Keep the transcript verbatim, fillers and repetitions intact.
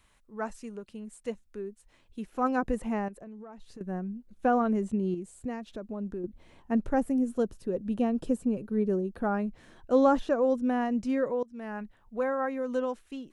rusty-looking, stiff boots. He flung up his hands and rushed to them, fell on his knees, snatched up one boot, and pressing his lips to it, began kissing it greedily, crying, "Elisha, old man, dear old man, where are your little feet?"